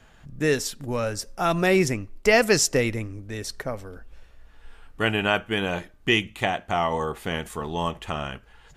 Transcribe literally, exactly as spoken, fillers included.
This was amazing. Devastating, this cover. Brendan, I've been a big Cat Power fan for a long time.